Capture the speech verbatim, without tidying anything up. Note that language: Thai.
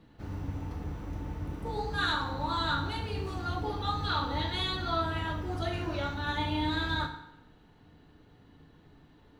กูเหงาอ่ะไม่มีมึงแล้วกูต้องเหงาแน่ๆเลยอ่ะกูจะอยู่ยังไงอ่ะ